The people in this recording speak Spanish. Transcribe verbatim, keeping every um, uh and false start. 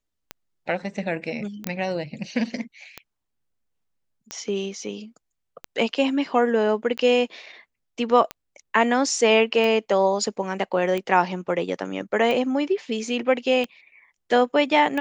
para festejar que Mm, me gradué. sí, sí. Es que es mejor luego porque, tipo, a no ser que todos se pongan de acuerdo y trabajen por ello también, pero es muy difícil porque todo pues ya no